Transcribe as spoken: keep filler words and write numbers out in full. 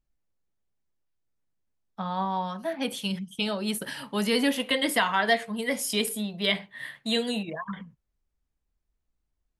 哦，那还挺挺有意思。我觉得就是跟着小孩儿再重新再学习一遍英语啊。